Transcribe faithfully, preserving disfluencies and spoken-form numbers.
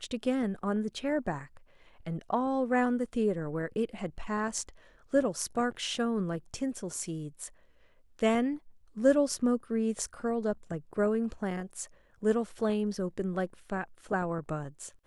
crouched again on the chair back, and all round the theatre where it had passed little sparks shone like tinsel seeds. Then little smoke wreaths curled up like growing plants, little flames opened like fat flower buds.